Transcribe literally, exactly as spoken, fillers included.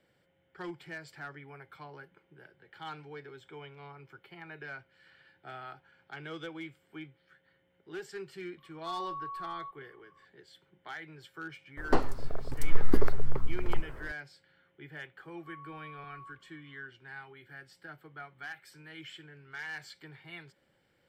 protest, however you want to call it, the, the convoy that was going on for Canada. Uh, I know that we've we've listened to, to all of the talk with, with it's Biden's first year in his State of the Union address. We've had COVID going on for two years now. We've had stuff about vaccination and mask and hand